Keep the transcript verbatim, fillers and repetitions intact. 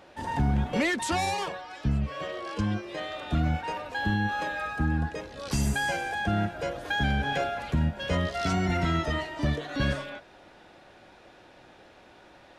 Micio!